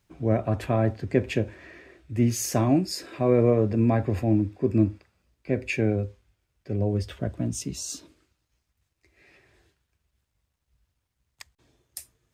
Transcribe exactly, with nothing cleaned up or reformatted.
where I tried to capture these sounds. However, the microphone could not capture the lowest frequencies.